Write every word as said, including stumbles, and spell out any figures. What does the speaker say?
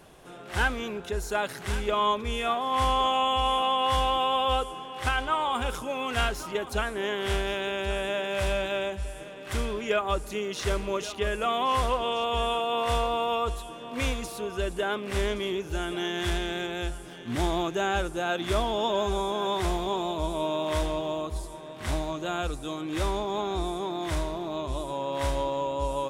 همین که سختی ها میاد پناه خون است یه تنه، توی آتیش مشکلات میسوزه دم نمیزنه. مادر دریاست، مادر دنیا.